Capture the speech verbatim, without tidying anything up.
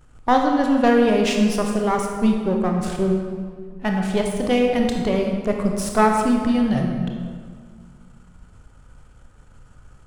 All the little variations of the last week were gone through, and of yesterday and today there could scarcely be an end.